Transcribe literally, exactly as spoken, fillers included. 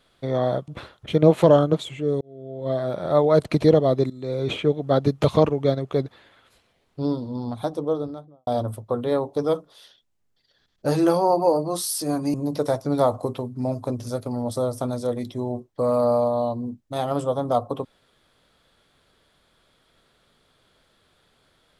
يعني عشان يوفر على نفسه شو- اوقات كتيره بعد الشغل بعد التخرج يعني وكده. امم حتى برضه ان احنا يعني في الكلية وكده، اللي هو بقى بص يعني ان انت تعتمد على الكتب، ممكن تذاكر من مصادر ثانية زي اليوتيوب. آه يعني انا مش بعتمد على الكتب.